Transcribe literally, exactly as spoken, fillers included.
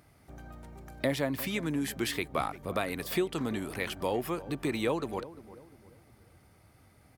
Er zijn vier menus beschikbaar, waarbij in het filtermenu rechtsboven de periode wordt